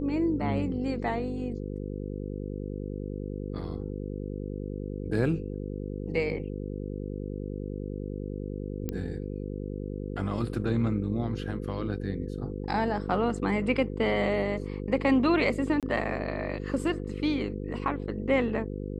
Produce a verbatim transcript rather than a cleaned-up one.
من بعيد لبعيد. اه دال. دال. دال. انا قلت دايما دموع، مش هينفع اقولها تاني صح؟ اه لا خلاص، ما هي دي كانت، ده كان دوري اساسا، انت خسرت فيه حرف الدال ده.